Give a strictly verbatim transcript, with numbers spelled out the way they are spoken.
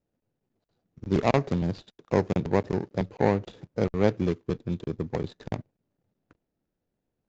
The alchemist opened a bottle and poured a red liquid into the boy's cup.